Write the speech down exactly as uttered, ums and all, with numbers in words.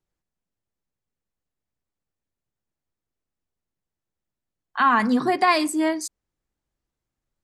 啊，你会带一些